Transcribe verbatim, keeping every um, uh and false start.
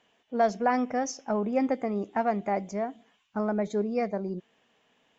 Les blanques haurien de tenir avantatge en la majoria de línies.